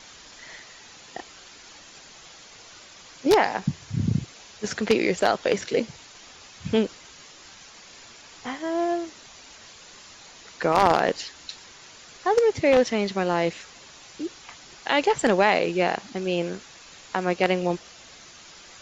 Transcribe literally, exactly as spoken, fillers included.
Yeah. Just compete with yourself, basically. um, God. How did material change my life? I guess in a way, yeah. I mean, am I getting one